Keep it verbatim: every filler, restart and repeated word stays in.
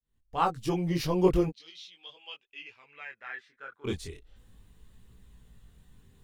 পাক জঙ্গি সংগঠন জৈশ ই মহম্মদ এই হামলার দায় স্বীকার করেছে।